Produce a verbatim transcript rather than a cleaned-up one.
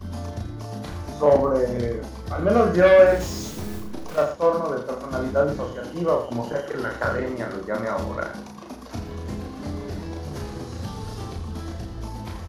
sobre, al menos yo, es trastorno de personalidad disociativa, o como sea que la academia lo llame ahora.